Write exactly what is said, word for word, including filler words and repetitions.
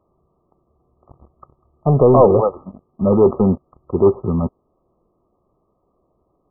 Anh chị oh, wait. Maybe it's in traditional.